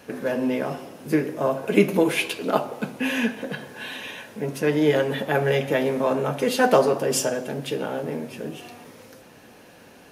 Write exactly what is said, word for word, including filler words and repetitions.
venni a, a ritmust. Na. Úgyhogy ilyen emlékeim vannak, és hát azóta is szeretem csinálni. Úgyhogy